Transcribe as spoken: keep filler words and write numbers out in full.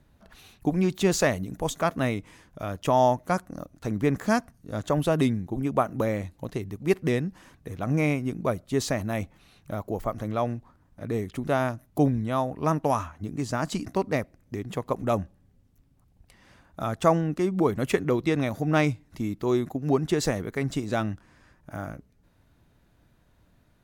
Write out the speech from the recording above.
cũng như chia sẻ những podcast này uh, cho các thành viên khác uh, trong gia đình cũng như bạn bè có thể được biết đến để lắng nghe những bài chia sẻ này uh, của Phạm Thành Long, uh, để chúng ta cùng nhau lan tỏa những cái giá trị tốt đẹp đến cho cộng đồng. Uh, trong cái buổi nói chuyện đầu tiên ngày hôm nay thì tôi cũng muốn chia sẻ với các anh chị rằng uh,